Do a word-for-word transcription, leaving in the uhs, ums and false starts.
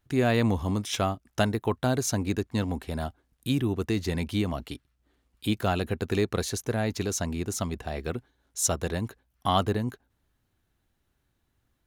ചക്രവർത്തിയായ മുഹമ്മദ് ഷാ തന്റെ കൊട്ടാരസംഗീതജ്ഞർ മുഖേന ഈ രൂപത്തെ ജനകീയമാക്കി. ഈ കാലഘട്ടത്തിലെ പ്രശസ്തരായ ചില സംഗീതസംവിധായകർ സദരംഗ്, ആദരംഗ്